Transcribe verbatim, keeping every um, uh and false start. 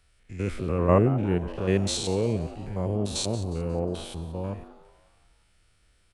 If the round in plain soil, now somewhere else in